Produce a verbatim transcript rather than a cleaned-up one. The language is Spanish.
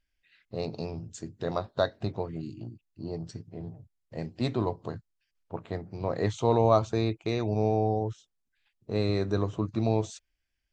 en, en sistemas tácticos y, y en, si- en- en títulos, pues, porque no, eso lo hace que unos eh, de los últimos